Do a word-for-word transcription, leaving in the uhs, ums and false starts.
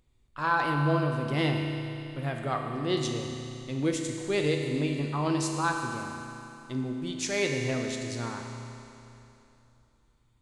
I am one of the gang, but have got religion and wish to quit it and lead an honest life again, and will betray the hellish design.